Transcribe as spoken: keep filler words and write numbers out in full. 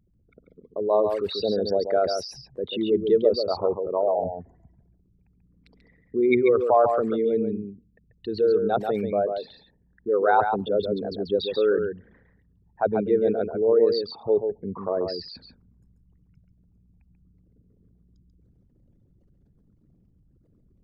a love for sinners like us, that you would give us a hope at all. We who are far from you and deserve nothing but your wrath and judgment, as we just heard, have been given a glorious hope in Christ.